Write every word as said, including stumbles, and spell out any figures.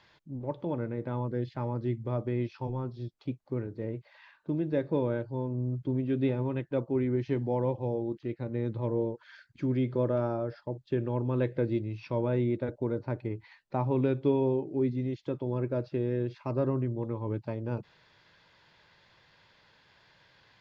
বর্তমানে না, এটা আমাদের সামাজিক ভাবে সমাজ ঠিক করে দেয়। তুমি দেখো এখন, তুমি যদি এমন একটা পরিবেশে বড় হও যেখানে ধরো চুরি করা সবচেয়ে নর্মাল একটা জিনিস, সবাই এটা করে থাকে, তাহলে তো ওই জিনিসটা তোমার কাছে সাধারণই মনে হবে, তাই না?